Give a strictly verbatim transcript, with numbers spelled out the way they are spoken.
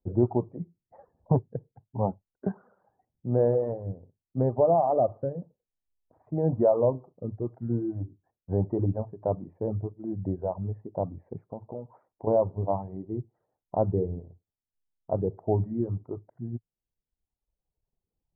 des deux côtés. Ouais. Mais, mais voilà, à la fin, si un dialogue un peu plus intelligent s'établissait, un peu plus désarmé s'établissait, je pense qu'on pourrait avoir arrivé à des, à des produits un peu plus...